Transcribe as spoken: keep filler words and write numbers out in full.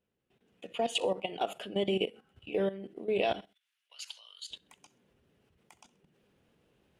The press organ of Committee Uria was closed.